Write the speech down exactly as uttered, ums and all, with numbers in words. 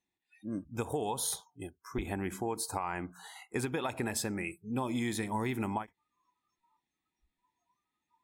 Mm. The horse, you know, pre-Henry Ford's time, is a bit like an S M E, not using, or even a micro